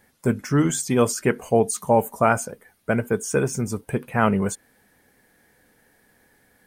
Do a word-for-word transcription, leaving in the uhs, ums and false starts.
The Drew Steel Skip Holtz Golf Classic benefits citizens of Pitt County with